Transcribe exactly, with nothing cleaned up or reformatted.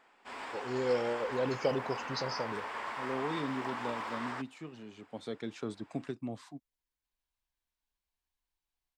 et, euh, et aller faire les courses tous ensemble. Alors oui, au niveau de la, de la nourriture, j'ai j'ai pensé à quelque chose de complètement fou.